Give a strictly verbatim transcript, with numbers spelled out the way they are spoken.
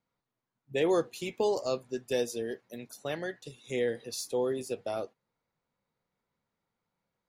They were people of the desert and clamored to hear his stories about